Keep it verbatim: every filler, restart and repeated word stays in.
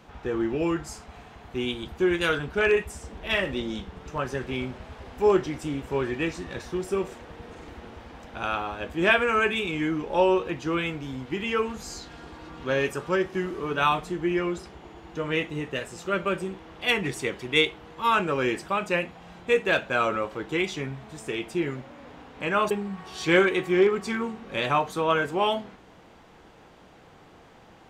the rewards, the thirty thousand credits, and the twenty seventeen Ford G T Forza Edition exclusive. Uh, if you haven't already and you all enjoying the videos, whether it's a playthrough or the how-to videos, don't forget to hit that subscribe button, and to stay up to date on the latest content, hit that bell notification to stay tuned. And also share it if you're able to, it helps a lot as well.